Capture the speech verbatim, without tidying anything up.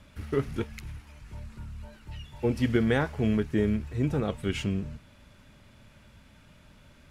würde. Und die Bemerkung mit dem Hintern abwischen.